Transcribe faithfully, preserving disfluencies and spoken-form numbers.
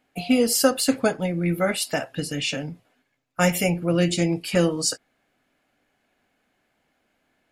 He has subsequently reversed that position: I think religion kills